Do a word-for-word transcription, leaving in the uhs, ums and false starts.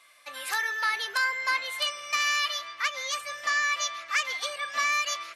아니 서른 마리 만 마리 쉰 날이 아니 예순 마리 아니 일흔 마리